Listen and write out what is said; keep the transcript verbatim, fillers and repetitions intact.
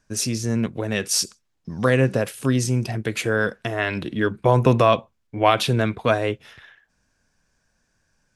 the season when it's right at that freezing temperature and you're bundled up watching them play.